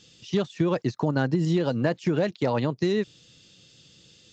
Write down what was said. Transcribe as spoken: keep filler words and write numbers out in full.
Sur est-ce qu'on a un désir naturel qui est orienté